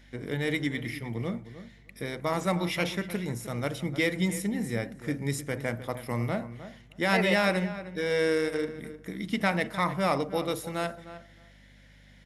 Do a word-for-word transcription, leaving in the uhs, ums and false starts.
Öneri gibi düşün bunu. Ee, bazen bu şaşırtır insanları. Şimdi gerginsiniz ya nispeten patronla. Yani evet. yarın e, iki tane kahve alıp odasına